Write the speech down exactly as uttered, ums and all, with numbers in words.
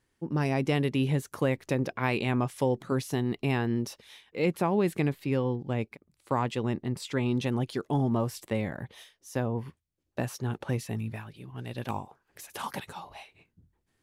my identity has clicked and I am a full person. And it's always going to feel like fraudulent and strange and like you're almost there. So best not place any value on it at all because it's all going to go away.